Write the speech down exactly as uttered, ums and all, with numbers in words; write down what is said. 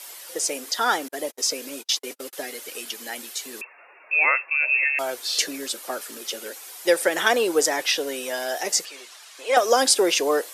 at the same time, but at the same age. They both died at the age of ninety-two. What? Two years apart from each other. Their friend Hani was actually uh, executed. You know, long story short,